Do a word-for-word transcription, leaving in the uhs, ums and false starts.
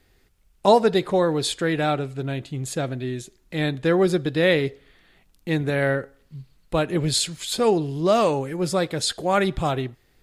All the decor was straight out of the nineteen seventies, and there was a bidet in there, but it was so low. It was like a squatty potty.